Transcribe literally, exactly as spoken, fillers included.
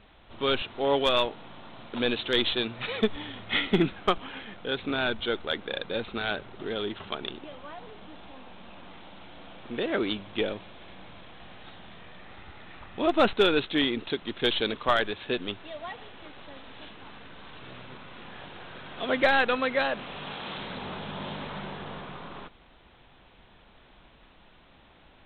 Bush Orwell administration. You know, that's not a joke like that. That's not really funny. There we go. What if I stood in the street and took your picture and the car just hit me? Oh my God, oh my God.